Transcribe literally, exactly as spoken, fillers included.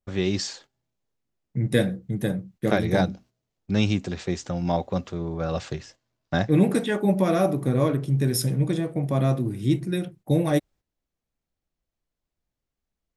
ver isso, Entendo, entendo. Pior tá que entendo. ligado? Nem Hitler fez tão mal quanto ela fez, né? Eu nunca tinha comparado, cara, olha que interessante. Eu nunca tinha comparado Hitler com a